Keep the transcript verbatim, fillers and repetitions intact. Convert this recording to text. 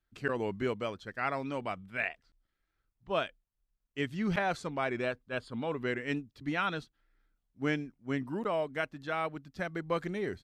Carroll or Bill Belichick. I don't know about that. But if you have somebody that that's a motivator, and to be honest, when when Grudal got the job with the Tampa Bay Buccaneers,